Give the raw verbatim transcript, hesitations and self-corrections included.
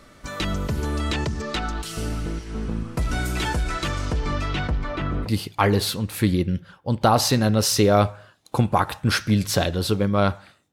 Wirklich alles und für jeden. Und das in einer sehr kompakten Spielzeit. Also wenn man